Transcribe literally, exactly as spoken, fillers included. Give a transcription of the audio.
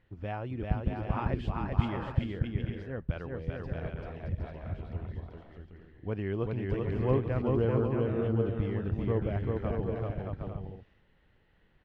value to value lives beer, beer, beer. Is there a better way? Better way. Whether you're looking to float down the river with a beer, to throw back a couple.